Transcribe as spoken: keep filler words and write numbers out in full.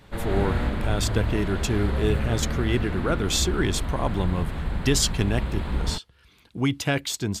For the past decade or two, it has created a rather serious problem of disconnectedness. We text and